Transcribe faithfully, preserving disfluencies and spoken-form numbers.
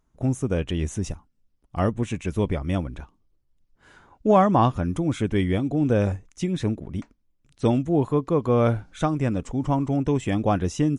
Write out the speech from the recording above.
公司的这一思想，而不是只做表面文章。沃尔玛很重视对员工的精神鼓励，总部和各个商店的橱窗中都悬挂着先